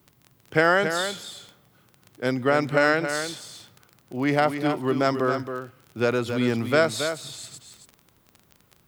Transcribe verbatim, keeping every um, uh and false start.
Parents, Parents and grandparents, and grandparents we have, we to, have remember to remember that as that we, as invest we invest